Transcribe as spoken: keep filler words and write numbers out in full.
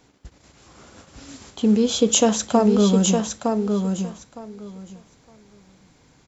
тебе сейчас как говорю